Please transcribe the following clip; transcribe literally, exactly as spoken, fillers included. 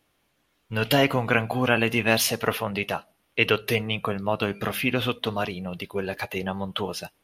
Notai con gran cura le diverse profondità, ed ottenni in quel modo il profilo sottomarino di quella catena montuosa.